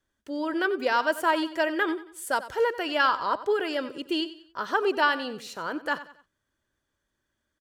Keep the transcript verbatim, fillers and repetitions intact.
पूर्णं व्यावसायिकर्णं सफलतया आपूरयम् इति अहमिदानीं शान्तः।